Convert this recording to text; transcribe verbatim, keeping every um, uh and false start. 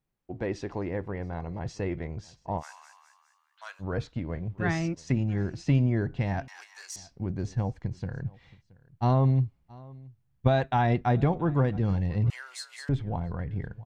basically every amount of my savings on rescuing this right. senior senior cat with this health concern. Um, but I, I don't regret doing it, and here's, here's why right here.